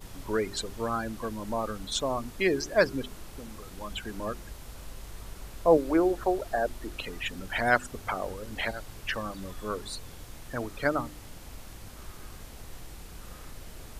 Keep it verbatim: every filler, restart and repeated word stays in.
grace of rhyme from a modern song is, as Mister Swinburne once remarked, a willful abdication of half the power and half the charm of verse, and we cannot